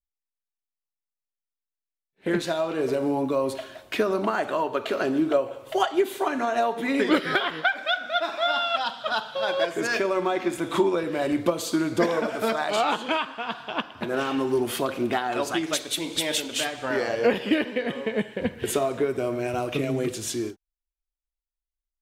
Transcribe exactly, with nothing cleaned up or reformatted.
Here's how it is. Everyone goes, Killer Mike. Oh, but Killer, and you go, what? You're fronting on L P? Because Killer Mike is the Kool-Aid man. He busts through the door with the flashes. And then I'm the little fucking guy who's like, like the Pink Panther in the background. Yeah, yeah. It's all good though, man. I can't wait to see it.